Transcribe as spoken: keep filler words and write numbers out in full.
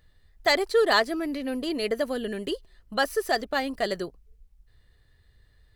తరచు రాజమండ్రి నుండి నిడదవోలు నుండి బస్సు సదుపాయం కలదు.